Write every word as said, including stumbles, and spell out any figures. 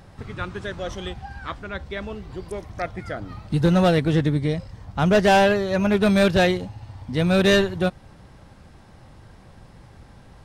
থেকে জানতে চাইবো আসলে আপনারা কেমন যোগ্য প্রার্থী চান। জি ধন্যবাদ একুশে টিভিকে। আমরা যার এমন একজন মেয়র চাই যে মেয়রের